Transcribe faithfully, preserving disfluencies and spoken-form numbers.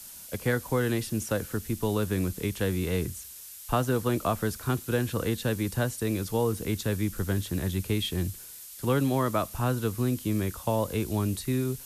a care coordination site for people living with H I V AIDS. Positive Link offers confidential H I V testing as well as H I V prevention education. To learn more about Positive Link, you may call eight one two,